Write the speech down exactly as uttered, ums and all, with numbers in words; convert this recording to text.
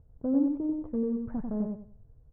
Fluency through preparation.